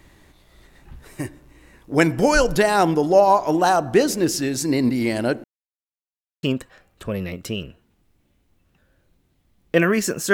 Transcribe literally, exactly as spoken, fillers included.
When boiled down, the law allowed businesses in Indiana. twenty nineteen. In a recent survey,